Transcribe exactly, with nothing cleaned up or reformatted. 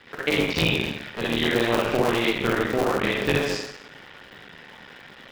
eighteen in a year they won forty-eight thirty-four, made this